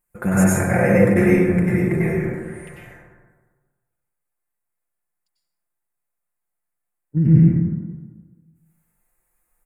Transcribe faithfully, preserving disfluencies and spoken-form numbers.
Cansa, cara, é incrível, incrível, incrível. Hum.